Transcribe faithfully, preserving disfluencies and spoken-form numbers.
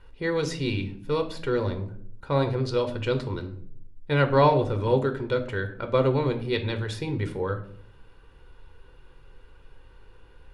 Here was he, Philip Sterling, calling himself a gentleman, in a brawl with a vulgar conductor about a woman he had never seen before.